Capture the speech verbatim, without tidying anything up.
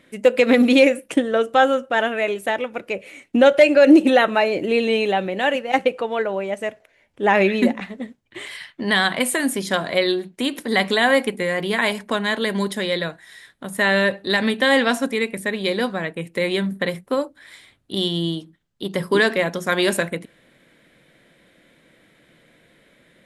Necesito que me envíes los pasos para realizarlo porque no tengo ni la, ma- ni, ni la menor idea de cómo lo voy a hacer, la bebida. No, es sencillo. El tip, la clave que te daría es ponerle mucho hielo. O sea, la mitad del vaso tiene que ser hielo para que esté bien fresco y, y te juro que a tus amigos argentinos